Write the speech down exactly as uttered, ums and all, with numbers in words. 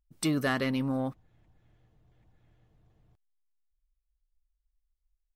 do that anymore.